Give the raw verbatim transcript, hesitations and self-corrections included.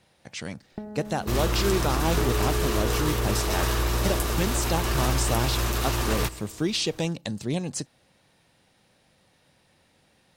Get that luxury vibe without the luxury price tag. Hit up quince.com slash upgrade for free shipping and three hundred sixty